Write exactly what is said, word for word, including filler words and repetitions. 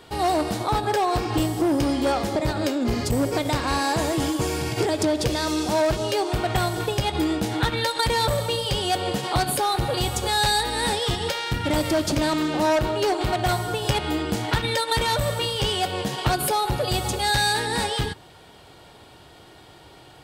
អូនរំពីគូយកប្រាំងជួបម្ដាយក្រចូលឆ្នាំអូនយំម្ដងទៀតអត់លងរើមានអូនសូមឃ្លាតឆ្ងាយក្រចូលឆ្នាំអូនយំម្ដងទៀតអត់លងរើមានអូនសូមឃ្លាតឆ្ងាយ